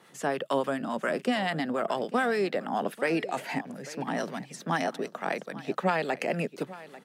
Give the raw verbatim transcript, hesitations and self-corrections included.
sighed over and over again, and we're all worried and all afraid of him. We smiled when he smiled, we cried when he cried, like any